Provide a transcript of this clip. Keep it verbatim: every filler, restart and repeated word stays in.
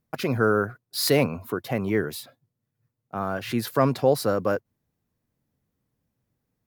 watching her sing for ten years. Uh, she's from Tulsa, but